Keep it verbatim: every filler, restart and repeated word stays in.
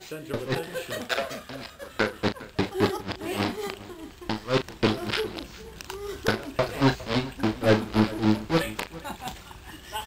Center of attention.